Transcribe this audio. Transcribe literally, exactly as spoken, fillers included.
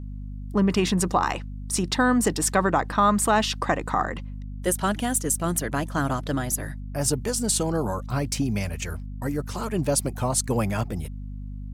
Limitations apply. See terms at discover.com slash credit card. This podcast is sponsored by Cloud Optimizer. As a business owner or I T manager, are your cloud investment costs going up and you